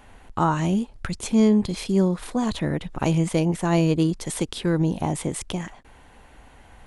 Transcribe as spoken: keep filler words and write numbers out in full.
I pretend to feel flattered by his anxiety to secure me as his guest.